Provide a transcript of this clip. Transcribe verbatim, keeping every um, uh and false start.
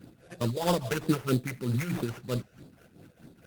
A lot of business and people use this, but